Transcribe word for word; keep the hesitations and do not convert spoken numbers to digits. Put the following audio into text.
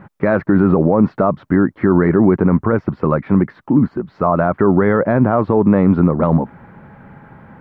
Gaskers is a one-stop spirit curator with an impressive selection of exclusive, sought-after, rare, and household names in the realm of